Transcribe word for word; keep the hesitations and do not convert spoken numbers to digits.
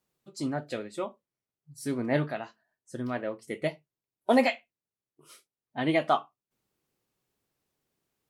っちになっちゃうでしょ？すぐ寝るから、それまで起きてて。お願い！ありがとう。